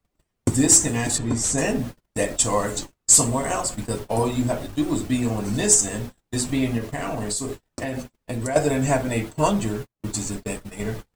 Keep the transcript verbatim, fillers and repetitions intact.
this can actually send that charge somewhere else, because all you have to do is be on this end, just be in your power. So and and rather than having a plunger, which is a detonator,